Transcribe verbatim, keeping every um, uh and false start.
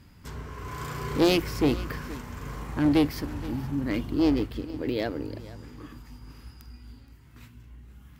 एक से एक आप देख सकते हैं। राइट, ये देखिए, बढ़िया बढ़िया।